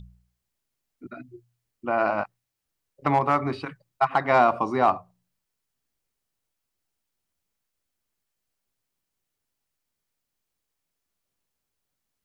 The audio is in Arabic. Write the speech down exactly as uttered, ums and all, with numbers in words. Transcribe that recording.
لا لا، ده موضوع ابن الشركة ده حاجة فظيعة.